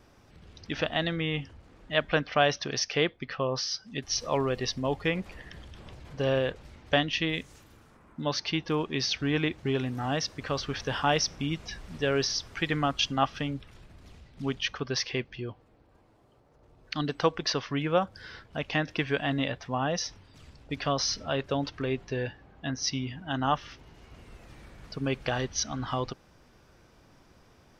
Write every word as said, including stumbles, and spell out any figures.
If an enemy airplane tries to escape because it's already smoking, the Banshee Mosquito is really really nice, because with the high speed there is pretty much nothing which could escape you. On the topics of Reaver, I can't give you any advice because I don't play the N C enough to make guides on how to